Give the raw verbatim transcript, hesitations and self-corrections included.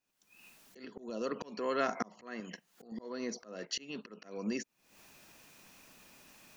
El jugador controla a Flint, un joven espadachín y protagonista.